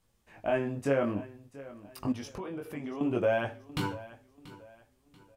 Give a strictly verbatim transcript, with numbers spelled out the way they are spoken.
And um, I'm just putting the finger under there.